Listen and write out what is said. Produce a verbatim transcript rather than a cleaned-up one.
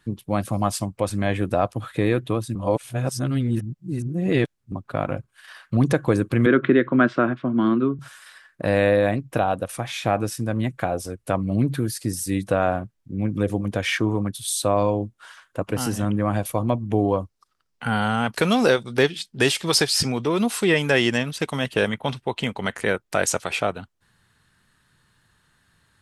uma informação que possa me ajudar, porque eu tô assim, ó, fazendo isso, cara. Muita coisa. Primeiro eu queria começar reformando é, a entrada, a fachada assim da minha casa. Tá muito esquisita, muito, levou muita chuva, muito sol. Tá Ah, é. precisando de uma reforma boa. Ah, porque eu não levo. Desde, desde que você se mudou, eu não fui ainda aí, né? Não sei como é que é. Me conta um pouquinho como é que é- tá essa fachada.